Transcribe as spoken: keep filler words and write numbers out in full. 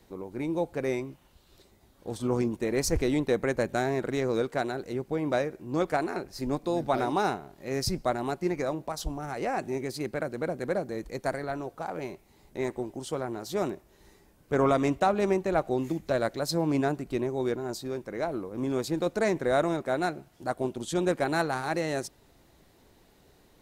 Los gringos creen, o los intereses que ellos interpretan están en riesgo del canal, ellos pueden invadir no el canal, sino todo el Panamá. País. Es decir, Panamá tiene que dar un paso más allá, tiene que decir, espérate, espérate, espérate, esta regla no cabe en el concurso de las naciones. Pero lamentablemente la conducta de la clase dominante y quienes gobiernan han sido entregarlo. En mil novecientos tres entregaron el canal, la construcción del canal, las áreas